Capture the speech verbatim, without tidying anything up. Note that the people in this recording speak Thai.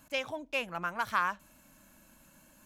เจ๊คงเก่งละมั้งล่ะคะ